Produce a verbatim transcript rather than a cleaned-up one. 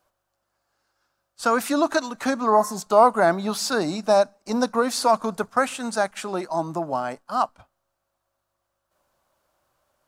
So if you look at Kubler-Ross's diagram, you'll see that in the grief cycle, depression's actually on the way up.